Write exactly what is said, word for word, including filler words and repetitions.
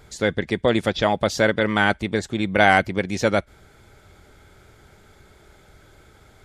perché poi li facciamo passare per matti, per squilibrati, per disadattati.